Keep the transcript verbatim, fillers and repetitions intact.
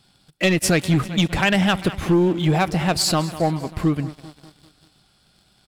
And it's like you, you kind of have to prove, you have to have some form of a proven